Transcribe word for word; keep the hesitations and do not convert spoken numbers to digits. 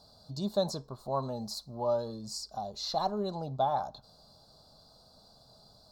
defensive performance was uh, shatteringly bad.